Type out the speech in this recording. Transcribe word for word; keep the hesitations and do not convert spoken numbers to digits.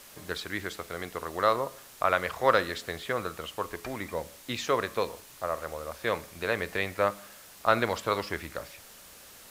del servicio de estacionamiento regulado, a la mejora y extensión del transporte público y, sobre todo, a la remodelación de la eme treinta, han demostrado su eficacia.